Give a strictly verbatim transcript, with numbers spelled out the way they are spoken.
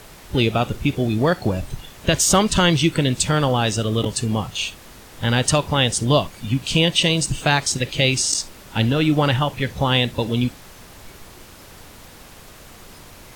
about the people we work with, that sometimes you can internalize it a little too much. And I tell clients, look, you can't change the facts of the case. I know you want to help your client, but when you